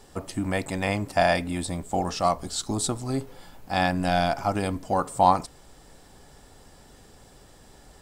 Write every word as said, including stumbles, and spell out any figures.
to make a name tag using Photoshop exclusively, and uh, how to import fonts.